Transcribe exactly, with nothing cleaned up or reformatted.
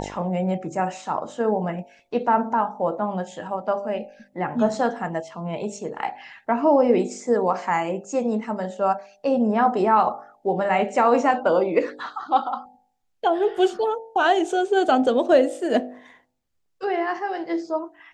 成员也比较少，所以我们一般办活动的时候都会两个社团的成员一起来。然后我有一次我还建议他们说，哎，你要不要我们来教一下德语？想说不是啊，华语社社长怎么回事？对啊，他们就说